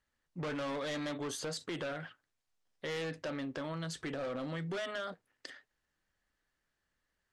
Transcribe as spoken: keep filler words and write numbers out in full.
Bueno, eh, me gusta aspirar. Eh, también tengo una aspiradora muy buena.